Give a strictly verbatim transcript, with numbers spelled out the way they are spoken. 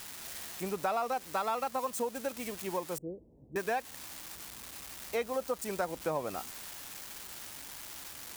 কিন্তু দালালরা দালালরা তখন সৌদিদের কি কি বলতেছে যে দেখ এগুলো তো চিন্তা করতে হবে না,